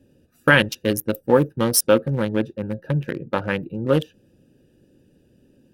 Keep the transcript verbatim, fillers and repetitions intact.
French is the fourth most spoken language in the country, behind English.